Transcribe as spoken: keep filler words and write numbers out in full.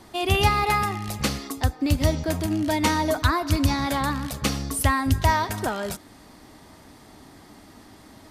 मेरे यारा अपने घर को तुम बना लो आज न्यारा, सांता क्लॉज।